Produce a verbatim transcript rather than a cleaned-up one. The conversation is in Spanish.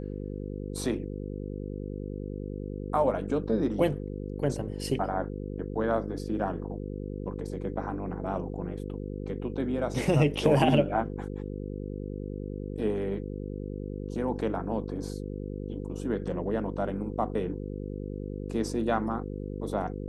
Sí. Ahora, yo te diría, cuéntame, sí. Para que puedas decir algo, porque sé que estás anonadado con esto, que tú te vieras esta claro. teoría, eh, quiero que la notes, inclusive te lo voy a anotar en un papel, que se llama, o sea,